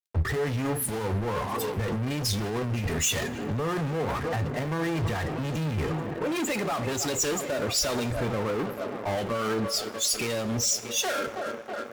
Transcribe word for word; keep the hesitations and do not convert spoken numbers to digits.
Prepare you for a world that needs your leadership. Learn more at emory dot e d u. When you think about businesses that are selling through the roof, Allbirds, Skims, sure.